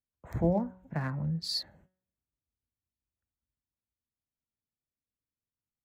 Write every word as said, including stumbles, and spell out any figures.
four rounds.